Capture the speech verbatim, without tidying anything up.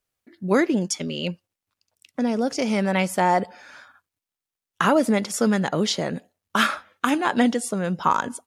wording to me. And I looked at him and I said, I was meant to swim in the ocean. I'm not meant to swim in ponds.